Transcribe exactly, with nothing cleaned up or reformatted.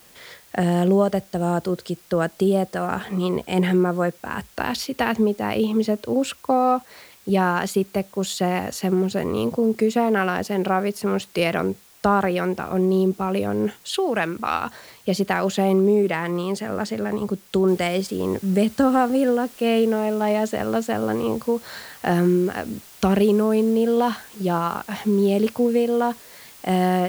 ö, luotettavaa tutkittua tietoa, niin enhän mä voi päättää sitä, että mitä ihmiset uskoo. Ja sitten kun se semmoisen niin kuin kyseenalaisen ravitsemustiedon tarjonta on niin paljon suurempaa ja sitä usein myydään niin sellaisilla niin kuin tunteisiin vetoavilla keinoilla ja sellaisella niin kuin, äm, tarinoinnilla ja mielikuvilla, ää,